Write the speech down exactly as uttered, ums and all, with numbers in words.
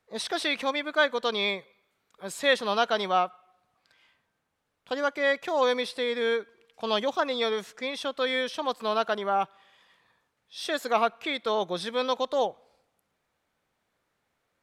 しかし興味深いことに聖書の中には、とりわけ今日お読みしているこのヨハネによる福音書という書物の中には、主イエスがはっきりとご自分のことを